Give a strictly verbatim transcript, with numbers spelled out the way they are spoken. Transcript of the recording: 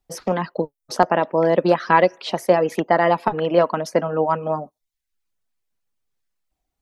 es una excusa para poder viajar, ya sea visitar a la familia o conocer un lugar nuevo.